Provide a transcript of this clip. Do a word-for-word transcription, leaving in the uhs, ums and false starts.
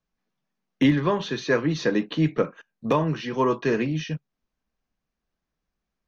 Il vend ses services à l'équipe Banque Girolotteries.